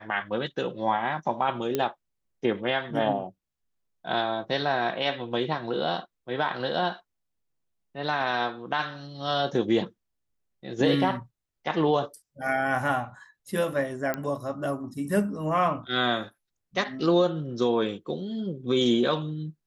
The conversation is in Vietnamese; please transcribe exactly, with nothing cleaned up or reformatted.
mảng mới bị tự động hóa, phòng ban mới lập, tuyển em về. Ừ. À, thế là em và mấy thằng nữa, mấy bạn nữa, thế là đang uh, thử việc, dễ Ừ. cắt cắt luôn. À, chưa phải ràng buộc hợp đồng chính thức đúng không? À, cắt Ừ. luôn rồi cũng vì ông